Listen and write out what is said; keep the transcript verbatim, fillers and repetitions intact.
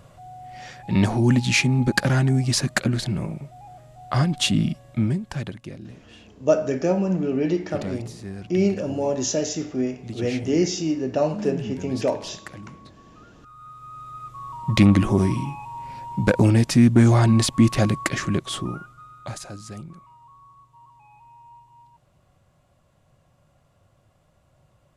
እነሆ ልጅሽን በቀራንዮ እየሰቀሉት ነው አንቺ ምን ታደርጊያለሽ? But the government will really come in in a more decisive way when they see the downturn hitting jobs. ድንግል ሆይ በእውነት በዮሐንስ ቤት ያለቀሹ ለቅሶ አሳዛኝ ነው።